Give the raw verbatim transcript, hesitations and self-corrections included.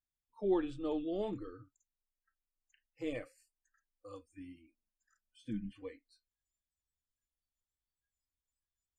chord is no longer half of the student's weight.